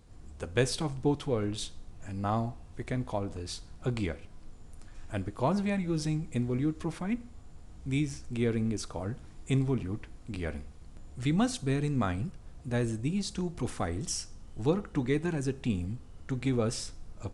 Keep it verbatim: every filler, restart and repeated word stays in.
the best of both worlds, and now we can call this a gear. And because we are using involute profile, this gearing is called involute gearing. We must bear in mind that these two profiles work together as a team to give us a